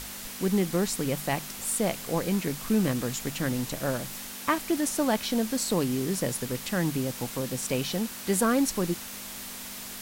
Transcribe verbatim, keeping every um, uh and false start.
wouldn't adversely affect sick or injured crew members returning to Earth. After the selection of the Soyuz as the return vehicle for the station, designs for the